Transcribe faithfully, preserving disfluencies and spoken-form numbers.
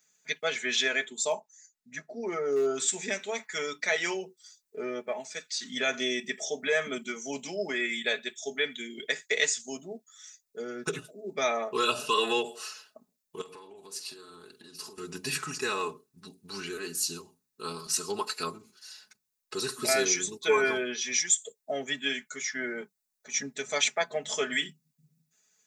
t'inquiète pas, je vais gérer tout ça. Du coup, euh, souviens-toi que Caio, euh, bah, en fait, il a des, des problèmes de vaudou et il a des problèmes de F P S vaudou. Euh, du coup, bah, Ouais, apparemment. Ouais, apparemment, parce qu'il trouve des difficultés à bou- bouger là, ici, hein. Euh, c'est remarquable. Peut-être que bah c'est nos juste, commandants. euh, j'ai juste envie de, que tu, que tu ne te fâches pas contre lui.